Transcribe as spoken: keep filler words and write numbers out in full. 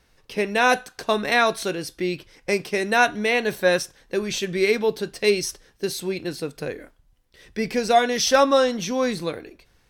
cannot come out, so to speak, and cannot manifest that we should be able to taste the sweetness of Torah. Because our neshama enjoys learning.